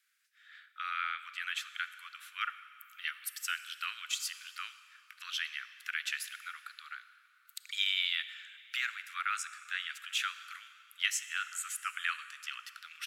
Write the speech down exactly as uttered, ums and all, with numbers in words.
А вот я начал играть в God of War, я специально ждал, очень сильно ждал продолжения, вторая часть Рагнарёк, которая. И первые два раза, когда я включал игру, я себя заставлял это делать, потому что